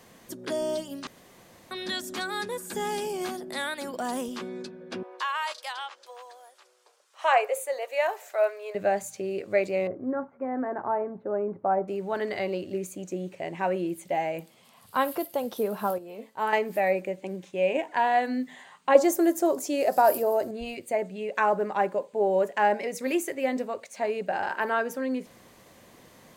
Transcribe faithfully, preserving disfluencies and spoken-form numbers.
to blame. I'm just gonna say it anyway. I got bored. Hi, this is Olivia from University Radio Nottingham, and I am joined by the one and only Lucy Deacon. How are you today? I'm good, thank you. How are you? I'm very good, thank you. Um, I just want to talk to you about your new debut album, I Got Bored. Um, it was released at the end of October, and I was wondering if